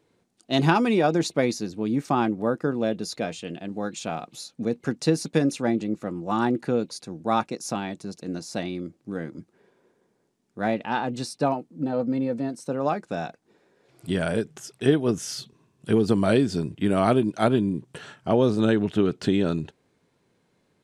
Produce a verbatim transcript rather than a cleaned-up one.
In how many other spaces will you find worker-led discussion and workshops with participants ranging from line cooks to rocket scientists in the same room? Right? I just don't know of many events that are like that. Yeah, it's it was it was amazing. You know, I didn't I didn't I wasn't able to attend